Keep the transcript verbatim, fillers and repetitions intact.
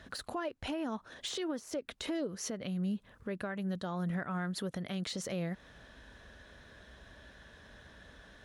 "Looks quite pale. She was sick too," said Amy, regarding the doll in her arms with an anxious air.